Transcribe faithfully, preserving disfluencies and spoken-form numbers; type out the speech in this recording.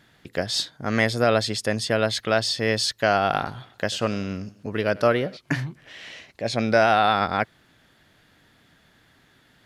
A més de l'assistència a les classes que, que són obligatòries, que són de